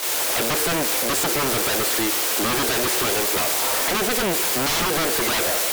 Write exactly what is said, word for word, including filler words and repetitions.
the different disciplines of dentistry, major dentistry and implant. And if we can marry them together,